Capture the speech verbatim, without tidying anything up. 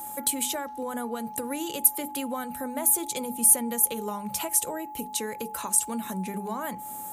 To Sharp one oh one three, it's fifty won per message, and if you send us a long text or a picture, it costs one hundred won.